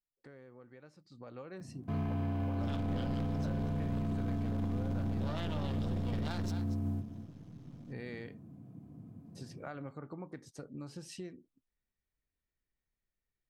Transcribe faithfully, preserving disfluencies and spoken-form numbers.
Que volvieras a tus valores y pues como, como la primera, ¿sabes? Que dijiste de que la duda de la vida. Bueno, eh, sí, sí, a lo mejor como que te está, no sé si